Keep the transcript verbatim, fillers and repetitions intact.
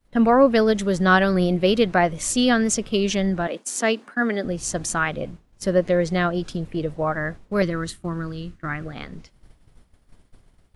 Tamboro village was not only invaded by the sea on this occasion, but its site permanently subsided, so that there is now eighteen feet of water where there was formerly dry land.